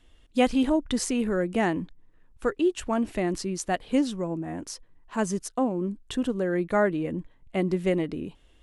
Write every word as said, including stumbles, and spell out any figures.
Yet he hoped to see her again, for each one fancies that his romance has its own tutelary guardian and divinity.